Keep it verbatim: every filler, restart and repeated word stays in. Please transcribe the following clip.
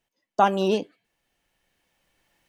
ตอนนี้